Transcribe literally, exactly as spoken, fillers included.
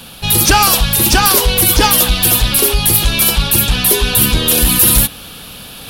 Jump, jump, jump.